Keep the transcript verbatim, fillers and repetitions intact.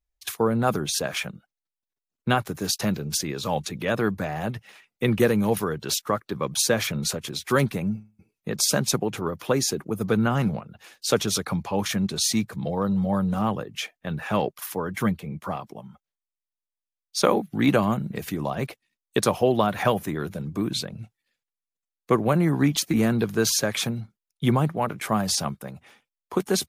for another session. Not that this tendency is altogether bad. In getting over a destructive obsession such as drinking, it's sensible to replace it with a benign one, such as a compulsion to seek more and more knowledge and help for a drinking problem. So read on, if you like. It's a whole lot healthier than boozing. But when you reach the end of this section, you might want to try something. Put this